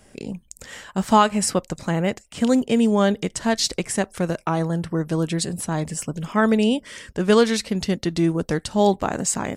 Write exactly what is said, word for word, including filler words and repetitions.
A fog has swept the planet, killing anyone it touched except for the island where villagers and scientists live in harmony. The villagers content to do what they're told by the scientists.